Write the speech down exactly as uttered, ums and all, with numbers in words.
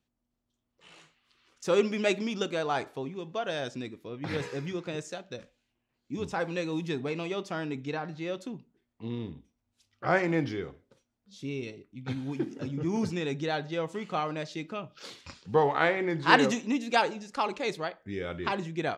So it'd be making me look at like, for you a butter ass nigga, for if you if you can accept that, you a type of nigga who just waiting on your turn to get out of jail too. Mm. I ain't in jail. Shit, you you, you using it to get out of jail free card when that shit come. Bro, I ain't in jail. How did you? You just got you just called a case, right? Yeah, I did. How did you get out?